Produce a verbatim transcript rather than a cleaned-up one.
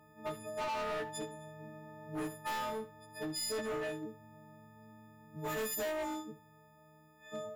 without considering what is wrong.